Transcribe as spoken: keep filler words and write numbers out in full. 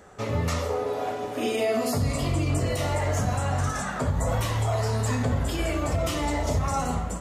E é você que me interessa.